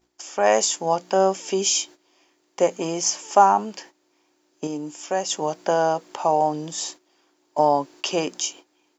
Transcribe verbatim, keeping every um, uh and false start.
freshwater fish that is farmed in freshwater ponds or cages